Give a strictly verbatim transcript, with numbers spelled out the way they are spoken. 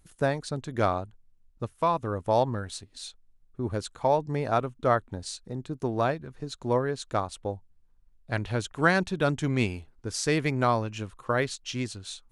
thanks unto God, the Father of all mercies, who has called me out of darkness into the light of his glorious gospel, and has granted unto me the saving knowledge of Christ Jesus,